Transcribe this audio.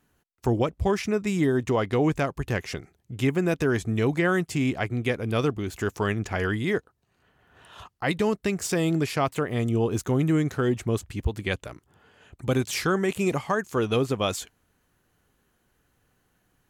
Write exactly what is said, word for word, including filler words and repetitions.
For what portion of the year do I go without protection, given that there is no guarantee I can get another booster for an entire year? I don't think saying the shots are annual is going to encourage most people to get them, but it's sure making it hard for those of us